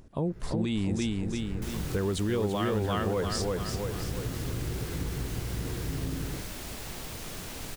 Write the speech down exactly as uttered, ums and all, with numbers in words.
Oh, please. Oh, please. please. There was real there was alarm real in her voice. voice. voice.